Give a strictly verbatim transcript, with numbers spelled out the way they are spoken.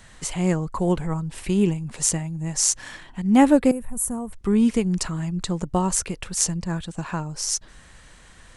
Miss Hale called her unfeeling for saying this, and never gave herself breathing time till the basket was sent out of the house.